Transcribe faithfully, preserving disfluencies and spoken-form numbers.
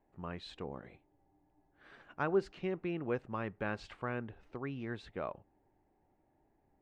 my story. I was camping with my best friend three years ago.